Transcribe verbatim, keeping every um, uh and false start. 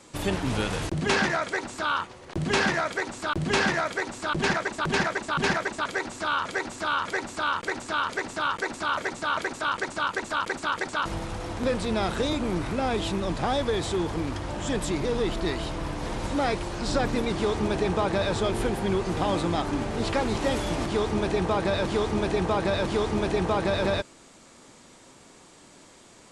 finden würde. Blöder Wichser! Blöder Wichser! Blöder Wichser! Blöder Wichser! Blöder Wichser! Blöder Wichser! Wichser! Wichser! Wichser! Wichser! Wichser! Wichser! Wichser! Wichser! Wichser! Wichser! Wichser! Wichser! Wenn Sie nach Regen, Leichen und Highways suchen, sind Sie hier richtig. Mike, sag dem Idioten mit dem Bagger, er soll fünf Minuten Pause machen. Ich kann nicht denken. Idioten mit dem Bagger, Idioten mit dem Bagger, Idioten mit dem Bagger,